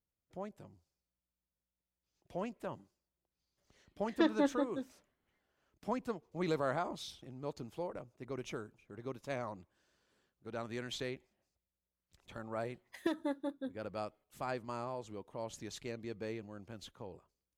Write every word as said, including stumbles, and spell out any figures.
Point them. Point them. Point them to the truth. Point them. We leave our house in Milton, Florida, to go to church or to go to town. Go down to the interstate, turn right. We got about five miles. We'll cross the Escambia Bay, and we're in Pensacola.